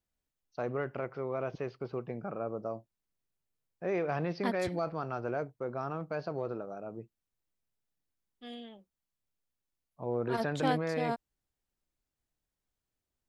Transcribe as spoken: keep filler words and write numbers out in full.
Cyber truck वगैरह से इसको शूटिंग कर रहा है, बताओ। अरे हनी सिंह का एक अच्छा। बात मानना चला, गाना में पैसा बहुत लगा रहा अभी। हम्म। और अच्छा रिसेंटली में एक, अच्छा।